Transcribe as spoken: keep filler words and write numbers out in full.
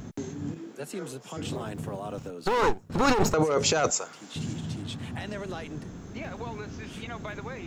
That seems the punchline for a lot of those. Ну, будем с тобой общаться. Yeah, well, this is, you know, by the way,